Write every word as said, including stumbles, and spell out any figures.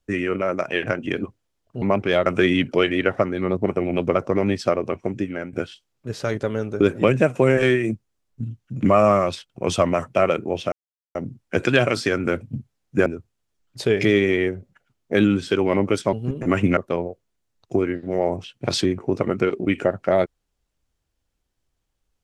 Sí, la, la era hielo. Como ampliarte y poder ir expandiéndonos por todo el mundo para colonizar otros continentes. Exactamente. Y- Después ya fue más, o sea, más tarde, o sea, esto ya es reciente, ya, sí. que el ser humano empezó a Ujú. imaginar todo. Pudimos así justamente ubicar cada